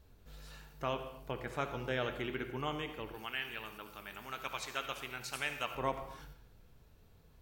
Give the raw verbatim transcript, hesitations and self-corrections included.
Tal pel que fa, com deia, a l'equilibri econòmic, el romanent i l'endeutament, amb una capacitat de finançament de prop